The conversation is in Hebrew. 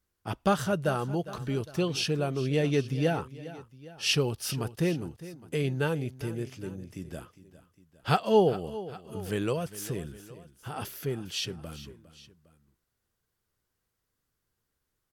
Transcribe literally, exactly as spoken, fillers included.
הפחד העמוק ביותר שלנו היא הידיעה שעוצמתנו אינה ניתנת למדידה. האור ולא הצל, האפל שבנו.